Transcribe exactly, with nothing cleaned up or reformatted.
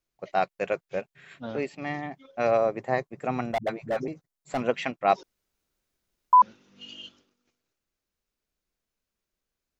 को ताकत रखकर, तो हाँ। इसमें अ, विधायक विक्रम मंडावी का भी संरक्षण प्राप्त